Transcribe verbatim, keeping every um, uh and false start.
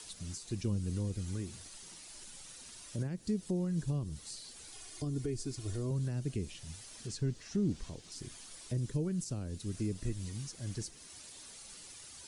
to join the Northern League. An active foreign commerce, on the basis of her own navigation, is her true policy, and coincides with the opinions and dis-